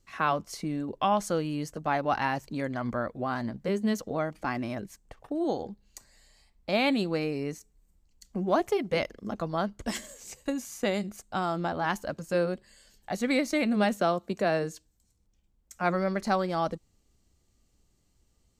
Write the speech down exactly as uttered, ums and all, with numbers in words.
how to also use the Bible as your number one business or finance tool. Anyways, what's it been? Like a month since um, my last episode. I should be ashamed of myself because I remember telling y'all to